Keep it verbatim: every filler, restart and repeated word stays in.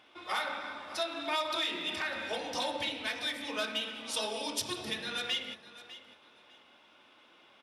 啊，正包队，你看红头兵来对付人民，手无寸铁的人民。